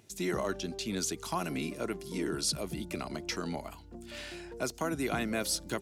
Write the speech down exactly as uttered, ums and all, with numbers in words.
steer Argentina's economy out of years of economic turmoil. As part of the I M F's government